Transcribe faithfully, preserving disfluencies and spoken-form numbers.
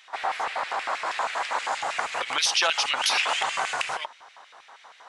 Misjudgment.